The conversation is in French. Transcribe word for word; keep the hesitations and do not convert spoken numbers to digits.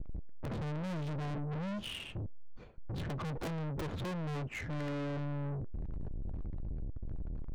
Personnellement, je dirais oui, parce que quand tu es une personne, tu